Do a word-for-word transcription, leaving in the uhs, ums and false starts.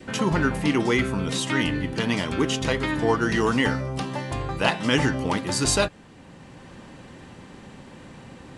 two hundred feet away from the stream, depending on which type of corridor you are near. That measured point is the set.